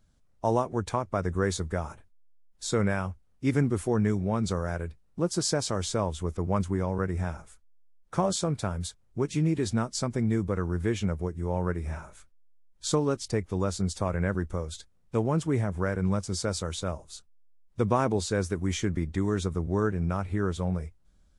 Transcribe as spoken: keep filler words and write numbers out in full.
A lot were taught by the grace of God. So now, even before new ones are added, let's assess ourselves with the ones we already have. Cause sometimes, what you need is not something new but a revision of what you already have. So let's take the lessons taught in every post, the ones we have read, and let's assess ourselves. The Bible says that we should be doers of the word and not hearers only.